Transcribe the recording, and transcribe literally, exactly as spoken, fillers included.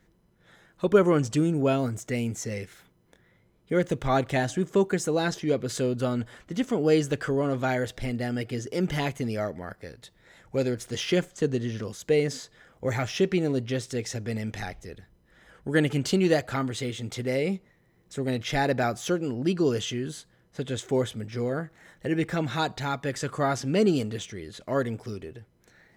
Hope everyone's doing well and staying safe. Here at the podcast, we've focused the last few episodes on the different ways the coronavirus pandemic is impacting the art market, whether it's the shift to the digital space or how shipping and logistics have been impacted. We're going to continue that conversation today, so we're going to chat about certain legal issues, such as force majeure, that have become hot topics across many industries, art included.